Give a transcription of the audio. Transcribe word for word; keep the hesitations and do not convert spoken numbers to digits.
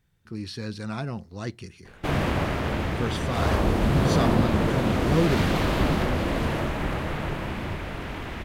He says, and I don't like it here. Verse five, someone loaded.